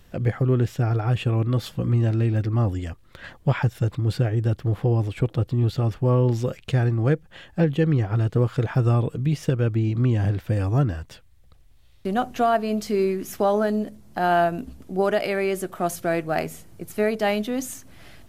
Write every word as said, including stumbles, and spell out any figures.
بحلول الساعة العاشرة والنصف من الليلة الماضية. وحثت مساعدة مفوض شرطة نيو ساوث ويلز كارين ويب الجميع على توخي الحذر بسبب مياه الفيضانات. Do not drive into swollen um, water areas across roadways. It's very dangerous.